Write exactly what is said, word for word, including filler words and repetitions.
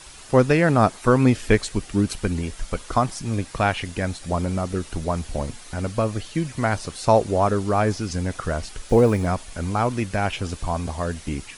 For they are not firmly fixed with roots beneath, but constantly clash against one another to one point, and above a huge mass of salt water rises in a crest, boiling up, and loudly dashes upon the hard beach.